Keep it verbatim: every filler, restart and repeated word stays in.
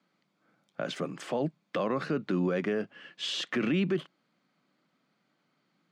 As van valtorige doege skriebe